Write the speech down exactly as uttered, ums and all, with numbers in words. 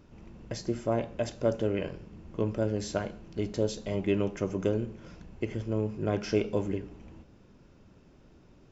Actified Expectorant Guaiphenesin Linctus and Gyno Travogen Etoxified Nitrate Ovule.